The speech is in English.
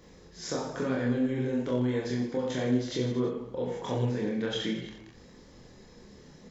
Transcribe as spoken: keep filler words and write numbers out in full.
Sakra Avenue in Taoyuan, Singapore Chinese Chamber of Commerce and Industry.